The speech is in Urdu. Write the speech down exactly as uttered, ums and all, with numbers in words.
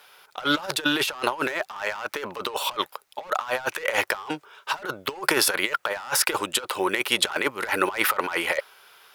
اللہ جل شانہ نے آیات بدو خلق اور آیات احکام ہر دو کے ذریعے قیاس کے حجت ہونے کی جانب رہنمائی فرمائی ہے۔